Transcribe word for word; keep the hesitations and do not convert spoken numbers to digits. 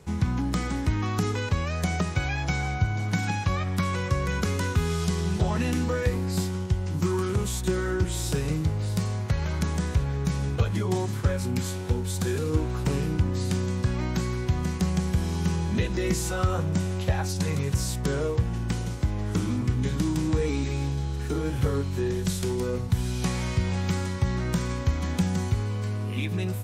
Morning breaks, the rooster sings, but your presence, hope, still clings. Midday sun casting its spell, who knew waiting could hurt this well? Evening